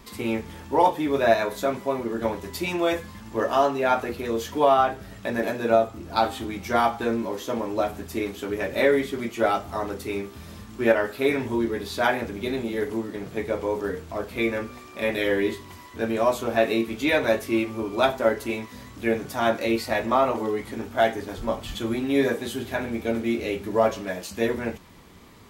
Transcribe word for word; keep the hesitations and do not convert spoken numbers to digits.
team. We're all people that at some point we were going to team with, we're on the Optic Halo squad, and then ended up, obviously we dropped them or someone left the team. So we had Ares, who we dropped on the team. We had Arcanum, who we were deciding at the beginning of the year who we were going to pick up over Arcanum and Ares. Then we also had A P G on that team, who left our team during the time Ace had mono, where we couldn't practice as much. So we knew that this was kind of going to be a grudge match. They were going to